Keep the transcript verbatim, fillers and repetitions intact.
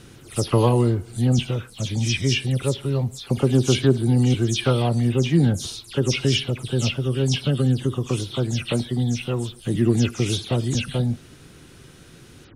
pracowały w Niemczech, na dzień dzisiejszy nie pracują. Są pewnie też jedynymi żywicielami rodziny tego przejścia tutaj naszego granicznego. Nie tylko korzystali mieszkańcy gminy Przewóz, jak i również korzystali mieszkańcy